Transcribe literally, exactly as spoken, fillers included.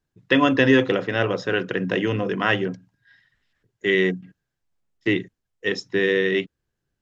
Tengo entendido que la final va a ser el treinta y uno de mayo. Eh, sí, este,